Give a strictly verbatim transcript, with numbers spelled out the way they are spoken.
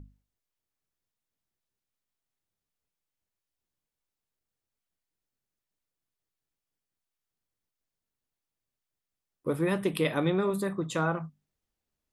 Pues fíjate que a mí me gusta escuchar